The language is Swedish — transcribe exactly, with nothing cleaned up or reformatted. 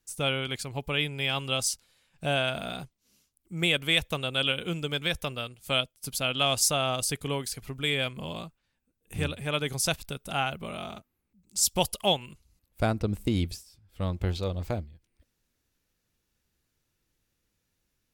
där du liksom hoppar in i andras eh, medvetanden eller undermedvetanden för att typ så här, lösa psykologiska problem och hela, hela det konceptet är bara spot on. Phantom Thieves från Persona fem.